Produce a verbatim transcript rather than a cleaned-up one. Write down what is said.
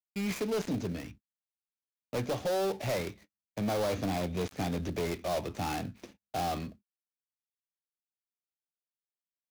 you should listen to me. Like the whole, hey, and my wife and I have this kind of debate all the time. Um,